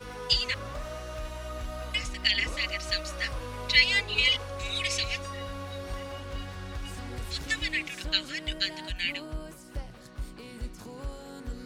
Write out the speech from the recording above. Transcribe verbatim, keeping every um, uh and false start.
కళాసాగర్ సంస్థ ట్రయాన్యుయల్ మూడు సంవత్సరాలు ఉత్తమ నటుడు అవార్డు అందుకున్నాడు.